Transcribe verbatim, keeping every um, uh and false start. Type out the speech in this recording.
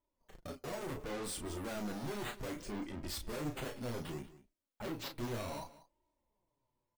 And all the buzz was around the newest breakthrough in display technology, H D R.